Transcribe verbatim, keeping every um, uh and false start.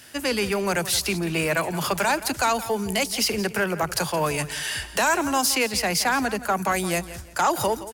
We willen jongeren stimuleren om een gebruikte kauwgom netjes in de prullenbak te gooien. Daarom lanceerden zij samen de campagne Kauwgom